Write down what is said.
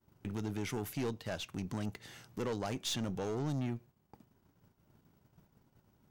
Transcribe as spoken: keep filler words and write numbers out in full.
with a visual field test. We blink little lights in a bowl and you